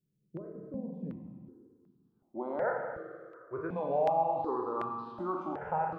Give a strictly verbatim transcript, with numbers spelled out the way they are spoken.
Like a soul chain. Where? Within the walls or the spiritual context